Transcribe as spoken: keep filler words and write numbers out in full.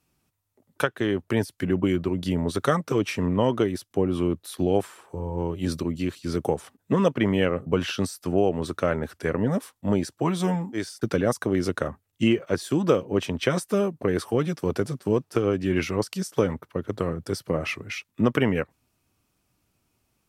Как и, в принципе, любые другие музыканты, очень много используют слов э, из других языков. Ну, например, большинство музыкальных терминов мы используем из итальянского языка. И отсюда очень часто происходит вот этот вот э, дирижерский сленг, про который ты спрашиваешь. Например,